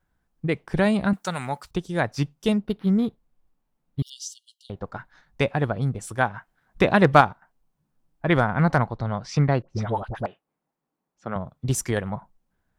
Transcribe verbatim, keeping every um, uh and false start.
で、クライアントの目的が実験的に利用してみたいとかであればいいんですが、であれば、あるいはあなたのことの信頼値の方が高い。そのリスクよりも。